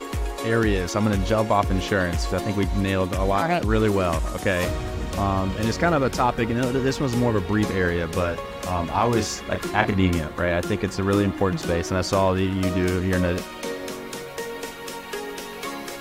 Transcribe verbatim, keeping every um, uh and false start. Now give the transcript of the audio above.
areas. I'm going to jump off insurance because I think we've nailed a lot really well. Okay. Um, and it's kind of a topic, and this one's more of a brief area, but um, I always like academia, right? I think it's a really important space, and I saw that you do here in the